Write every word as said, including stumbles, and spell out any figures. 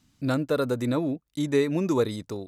ನಂತರದ ದಿನವೂ ಇದೇ ಮುಂದುವರಿಯಿತು.